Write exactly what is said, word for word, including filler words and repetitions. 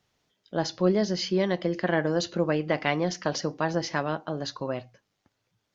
Les polles eixien aquell carreró desproveït de canyes que al seu pas deixava al descobert.